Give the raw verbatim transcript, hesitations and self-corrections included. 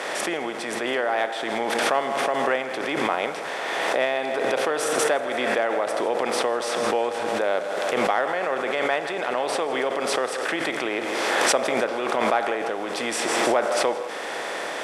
sixteen, which is the year I actually moved from, from Brain to DeepMind. And the first step we did there was to open source both the environment or the game engine, and also we open source critically something that will come back later, which is what, so